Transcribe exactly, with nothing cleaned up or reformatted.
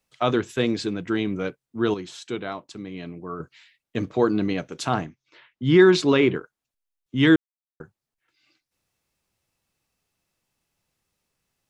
other things in the dream that really stood out to me and were important to me at the time. Years later, years later,